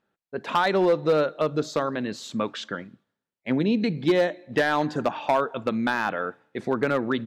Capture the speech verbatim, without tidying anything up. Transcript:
The title of the, of the sermon is Smokescreen. And we need to get down to the heart of the matter if we're going to